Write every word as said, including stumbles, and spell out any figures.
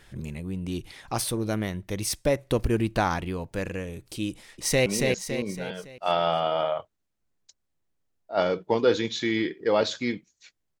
Quindi assolutamente rispetto prioritario per chi se, se, se, se, né? se, se. A, a, quando a gente, eu acho que